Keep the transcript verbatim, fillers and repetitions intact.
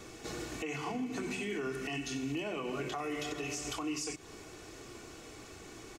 a home computer and no Atari twenty-six